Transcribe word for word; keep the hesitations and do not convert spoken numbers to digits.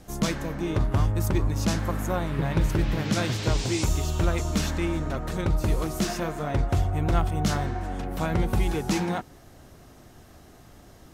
weitergeht. Es wird nicht einfach sein, nein, es wird kein leichter Weg. Ich bleib nicht stehen, da könnt ihr euch sicher sein. Im Nachhinein fallen mir viele Dinge